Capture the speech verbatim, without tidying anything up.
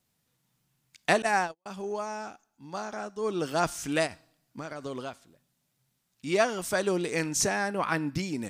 ألا وهو مرض الغفلة. مرض الغفلة، يغفل الإنسان عن دينه.